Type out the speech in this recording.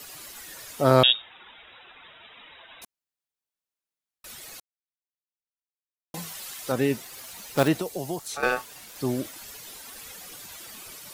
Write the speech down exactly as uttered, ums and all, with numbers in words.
Uh, tady, tady to ovoce, tu